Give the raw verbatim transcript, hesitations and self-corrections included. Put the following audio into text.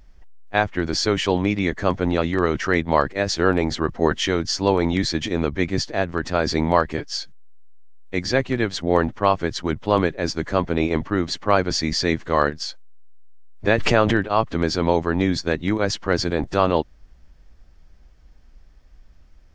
After the social media company Euro Trademark's earnings report showed slowing usage in the biggest advertising markets. Executives warned profits would plummet as the company improves privacy safeguards. That countered optimism over news that U S President Donald